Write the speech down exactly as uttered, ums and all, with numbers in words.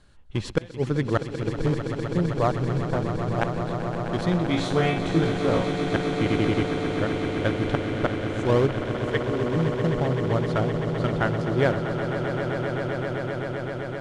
He stepped over the ground with a pin block in his back. He seemed to be swaying to and fro as the time flowed thickly, ping-pong to one side, sometimes to the other.